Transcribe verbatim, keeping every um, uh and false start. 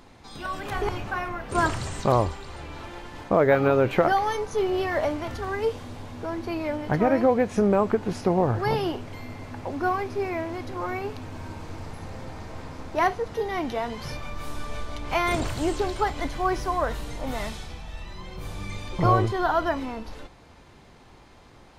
You only have eight fireworks left. Oh. Oh, I got another truck. Go into your inventory. Go into your inventory. I gotta go get some milk at the store. Wait. Go into your inventory. You have fifty-nine gems. And you can put the toy sword in there. Go um. into the other hand.